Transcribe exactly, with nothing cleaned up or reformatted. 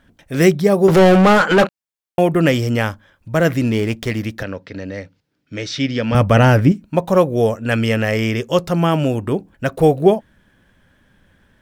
Thengia guthoma na maundu na ihenya, mbarathi nĩ ĩrĩ kĩririkano kĩnene. Meciria ma mbarathi makoragwo na mĩena ĩrĩ o ta ma mũndũ, na koguo